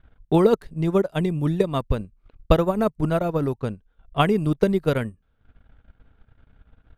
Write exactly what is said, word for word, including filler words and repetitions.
ओळख, निवड आणि मूल्यमापन, परवाना पुनरावलोकन आणि नूतनीकरण.